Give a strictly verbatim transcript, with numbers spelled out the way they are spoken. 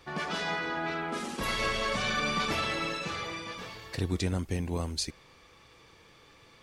Karibu tena mpendwa msik